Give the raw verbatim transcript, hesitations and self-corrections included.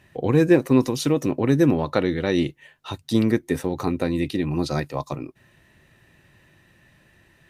俺でその素人の俺でも分かるぐらい、ハッキングってそう簡単にできるものじゃないって分かるの。